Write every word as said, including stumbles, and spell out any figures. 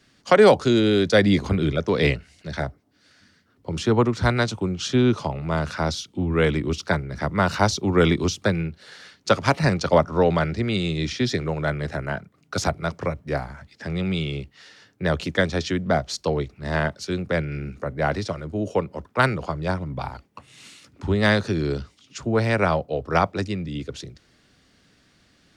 ข้อที่หกคือใจดีกับคนอื่นและตัวเองนะครับผมเชื่อว่าทุกท่านน่าจะคุ้นชื่อของมาคัสอูเรลิอุสกันนะครับมาคัสอูเรลิอุสเป็นจักรพรรดิแห่งจักรวรรดิโรมันที่มีชื่อเสียงโด่งดังในฐานะกษัตริย์นักปรัชญาอีกทั้งยังมีแนวคิดการใช้ชีวิตแบบสโตอิกนะฮะซึ่งเป็นปรัชญาที่สอนให้ผู้คนอดกลั้นต่อความยากลำบากพูดง่ายก็คือช่วยให้เราโอบรับและยินดีกับสิ่ง